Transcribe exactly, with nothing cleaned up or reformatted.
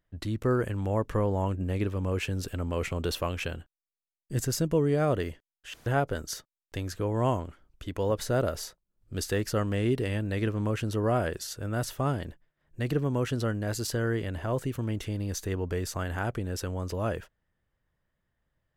deeper and more prolonged negative emotions and emotional dysfunction. It's a simple reality. Shit happens. Things go wrong. People upset us. Mistakes are made and negative emotions arise, and that's fine. Negative emotions are necessary and healthy for maintaining a stable baseline happiness in one's life.